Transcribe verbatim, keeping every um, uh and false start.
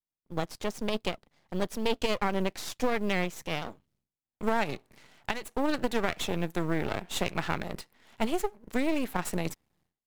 Let's just make it. And let's make it on an extraordinary scale. Right. And it's all at the direction of the ruler, Sheikh Mohammed. And he's a really fascinating